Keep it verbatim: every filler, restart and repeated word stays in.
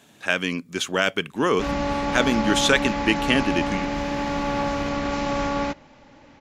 having this rapid growth, having your second big candidate who